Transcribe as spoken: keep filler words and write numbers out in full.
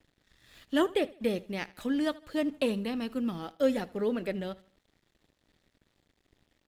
แล้วเด็กๆเนี่ยเขาเลือกเพื่อนเองได้ไหมคุณหมอเอออยากรู้เหมือนกันเนอะ